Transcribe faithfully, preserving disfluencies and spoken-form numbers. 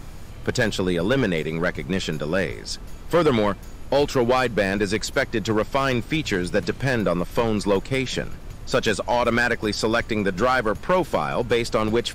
potentially eliminating recognition delays. Furthermore, ultra-wideband is expected to refine features that depend on the phone's location, such as automatically selecting the driver profile based on which